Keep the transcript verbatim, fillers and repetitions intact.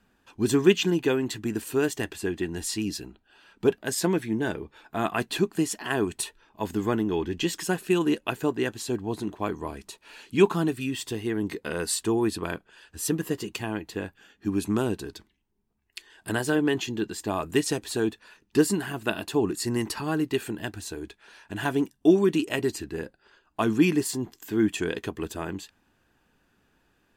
was originally going to be the first episode in the season, but as some of you know, uh, I took this out of the running order just because I feel the I felt the episode wasn't quite right. You're kind of used to hearing uh, stories about a sympathetic character who was murdered. And as I mentioned at the start, this episode doesn't have that at all. It's an entirely different episode. And having already edited it, I re-listened through to it a couple of times.